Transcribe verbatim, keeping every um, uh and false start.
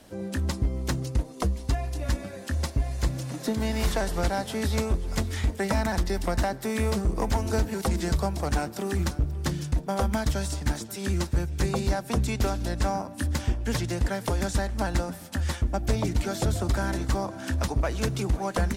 Too many choices, but I choose you. Rihanna did but I do you. Omunga beauty, they come for not through you. My mama choice in I steal you, baby. Haven't you done enough? Beauty, they cry for your side, my love. My pay you cure so so can't recall. I go buy you the word and